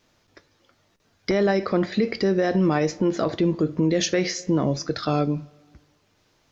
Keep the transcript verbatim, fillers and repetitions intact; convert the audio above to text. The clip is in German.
Derlei Konflikte werden meistens auf dem Rücken der Schwächsten ausgetragen.